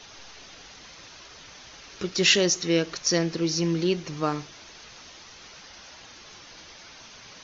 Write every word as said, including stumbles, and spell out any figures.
Путешествие к центру Земли два.